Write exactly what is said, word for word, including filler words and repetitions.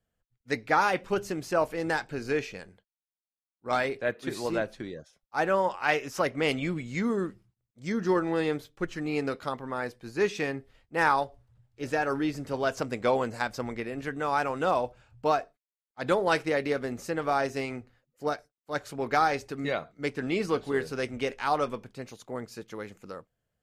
the guy puts himself in that position, right? That too. Well, that too. Yes. I don't. I. It's like, man, you, you, you, Jordan Williams, put your knee in the compromised position. Now, is that a reason to let something go and have someone get injured? No, I don't know. But I don't like the idea of incentivizing fle- flexible guys to yeah. m- make their knees look Absolutely. weird so they can get out of a potential scoring situation for their